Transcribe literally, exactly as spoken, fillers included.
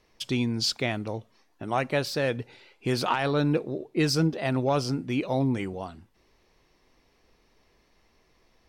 Epstein scandal. And like I said, his island isn't and wasn't the only one.